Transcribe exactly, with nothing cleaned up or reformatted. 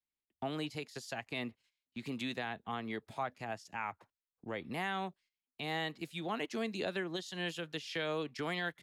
Only takes a second. You can do that on your podcast app right now. And if you want to join the other listeners of the show, join our